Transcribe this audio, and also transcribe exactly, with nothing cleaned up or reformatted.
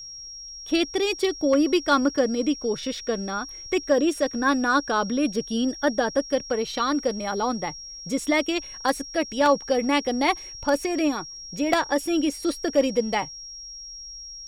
खेतरें च कोई बी कम्म करने दी कोशश करना ते करी सकना नाकाबले जकीन हद्दा तक्कर परेशान करने आह्‌ला होंदा ऐ जिसलै के अस घटिया उपकरणै कन्नै फसे दे आं जेह्ड़ा असें गी सुस्त करी दिंदा ऐ।